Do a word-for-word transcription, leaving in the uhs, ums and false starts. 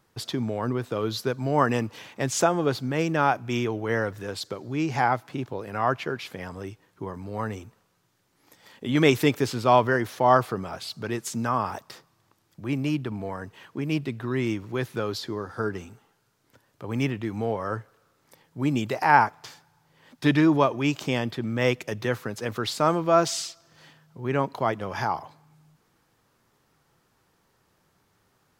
to mourn with those that mourn. And, and some of us may not be aware of this, but we have people in our church family who are mourning. You may think this is all very far from us, but it's not. We need to mourn. We need to grieve with those who are hurting. But we need to do more. We need to act, to do what we can to make a difference. And for some of us, we don't quite know how.